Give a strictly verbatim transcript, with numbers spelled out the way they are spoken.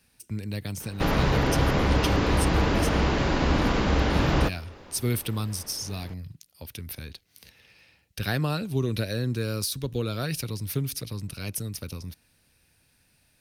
in der ganzen N F L. Der zwölfte Mann sozusagen auf dem Feld. Dreimal wurde unter Allen der Super Bowl erreicht, zweitausendfünf, zweitausenddreizehn und zweitausendvierzehn.